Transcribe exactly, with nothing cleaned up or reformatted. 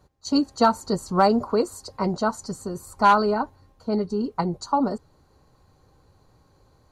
Chief Justice Rehnquist and Justices Scalia, Kennedy and Thomas